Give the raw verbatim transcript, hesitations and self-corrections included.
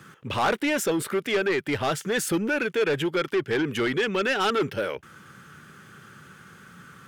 ભારતીય સંસ્કૃતિ અને ઇતિહાસને સુંદર રીતે રજૂ કરતી ફિલ્મ જોઈને મને આનંદ થયો.